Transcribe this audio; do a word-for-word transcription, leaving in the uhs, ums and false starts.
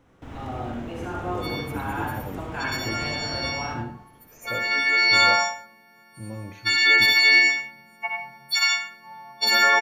ไม่ทราบว่าลูกค้าต้องการจะแจ้งอะไรว่า Ça, tu vois, manque